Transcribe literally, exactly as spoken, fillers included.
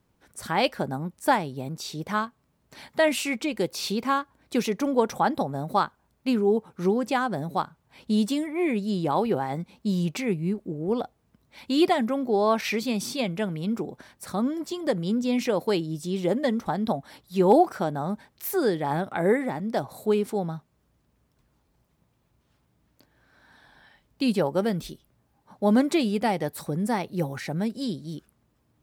才可能再言其他。但是这个其他就是中国传统文化，例如儒家文化，已经日益遥远，以至于无了。一旦中国实现宪政民主，曾经的民间社会以及人文传统有可能自然而然地恢复吗？第九个问题，我们这一代的存在有什么意义？